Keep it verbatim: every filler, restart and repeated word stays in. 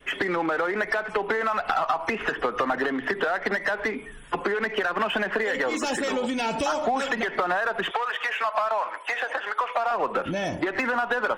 νούμερο είναι κάτι το οποίο είναι απίστευτο. Το να γκρεμιστεί το ΕΑΚ είναι κάτι το οποίο είναι κεραυνός εν ευθρία για όλους τους σύλλογους. Ακούστηκε στον αέρα της πόλης και ήσουν παρόν. Και είσαι θεσμικός παράγοντας. Ναι. Γιατί δεν αντέδρασες?